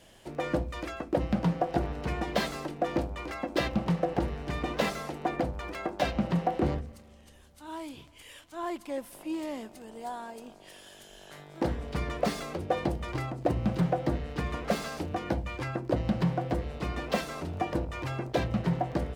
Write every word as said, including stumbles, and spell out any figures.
Ay, ay, qué fiebre, ay.